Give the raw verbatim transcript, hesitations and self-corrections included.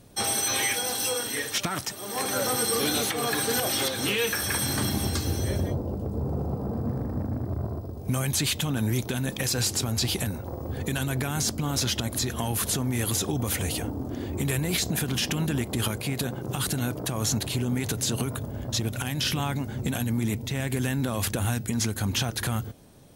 Start! neunzig Tonnen wiegt eine S S zwanzig N. In einer Gasblase steigt sie auf zur Meeresoberfläche. In der nächsten Viertelstunde legt die Rakete achttausendfünfhundert Kilometer zurück. Sie wird einschlagen in einem Militärgelände auf der Halbinsel Kamtschatka